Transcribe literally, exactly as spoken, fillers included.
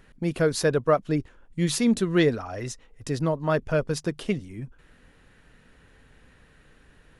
Miko said abruptly, "You seem to realize it is not my purpose to kill you."